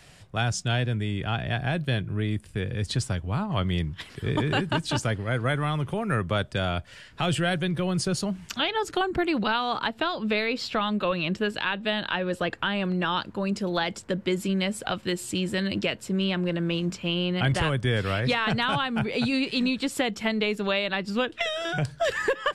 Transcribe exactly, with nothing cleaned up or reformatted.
last night and the uh, Advent wreath, it's just like, wow. I mean, it, it's just like right right around the corner. But uh, how's your Advent going, Sissel? I know it's going pretty well. I felt very strong going into this Advent. I was like, I am not going to let the busyness of this season get to me. I'm going to maintain. Until that. It did, right? Yeah, now I'm, you, and you just said ten days away, and I just went,